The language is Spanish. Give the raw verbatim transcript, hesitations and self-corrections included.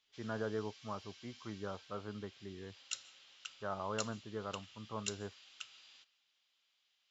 China ya llegó como a su pico y ya estás en declive. Ya obviamente llegará a un punto donde se